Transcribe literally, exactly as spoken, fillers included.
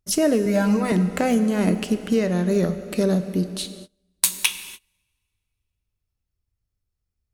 acel i wi angwen ka inyayo ki pyeraryo kelo abic.